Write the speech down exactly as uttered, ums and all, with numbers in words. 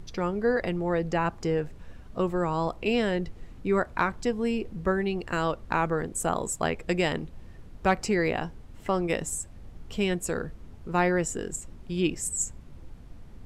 stronger and more adaptive overall, and you are actively burning out aberrant cells, like, again, bacteria, fungus, cancer, viruses, yeasts.